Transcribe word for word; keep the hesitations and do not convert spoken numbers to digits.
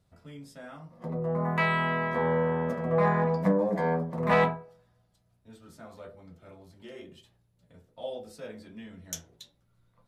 Clean sound. Here's what it sounds like when the pedal is engaged. With all the settings at noon here.